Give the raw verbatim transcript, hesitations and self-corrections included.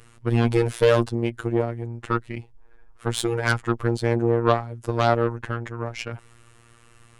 but he again failed to meet Kuryagin in Turkey, for soon after Prince Andrew arrived, the latter returned to Russia.